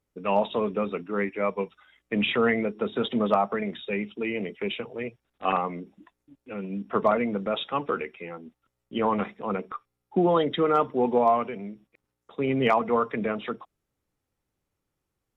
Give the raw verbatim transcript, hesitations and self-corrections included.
It also does a great job of ensuring that the system is operating safely and efficiently, um, and providing the best comfort it can. You know, on a, on a cooling tune-up, we'll go out and clean the outdoor condenser